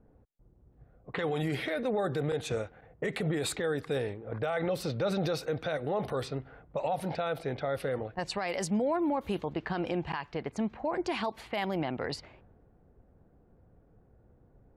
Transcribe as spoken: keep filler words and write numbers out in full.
Okay, when you hear the word dementia, it can be a scary thing. A diagnosis doesn't just impact one person, but oftentimes the entire family. That's right. As more and more people become impacted, it's important to help family members